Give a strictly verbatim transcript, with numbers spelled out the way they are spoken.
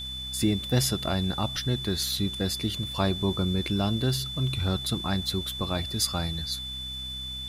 Sie entwässert einen Abschnitt des südwestlichen Freiburger Mittellandes und gehört zum Einzugsbereich des Rheines.